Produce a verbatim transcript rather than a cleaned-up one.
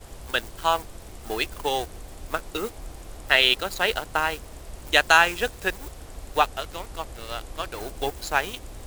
mình thon, mũi khô, mắt ướt, hay có xoáy ở tai, và tai rất thính, hoặc ở gối con ngựa có đủ bốn xoáy,